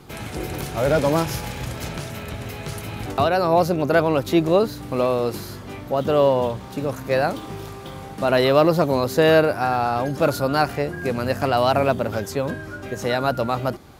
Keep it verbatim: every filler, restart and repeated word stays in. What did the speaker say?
A ver a Tomás. Ahora nos vamos a encontrar con los chicos, con los cuatro chicos que quedan, para llevarlos a conocer a un personaje que maneja la barra a la perfección, que se llama Tomás Mat